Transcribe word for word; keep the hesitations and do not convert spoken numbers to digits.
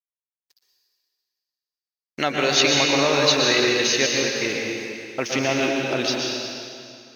No, pero sí que me acordaba de eso del desierto, de que al final, al,